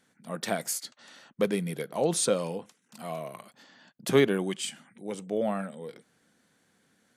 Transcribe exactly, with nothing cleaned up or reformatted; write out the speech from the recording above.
or text, but they need it. Also, uh, Twitter, which was born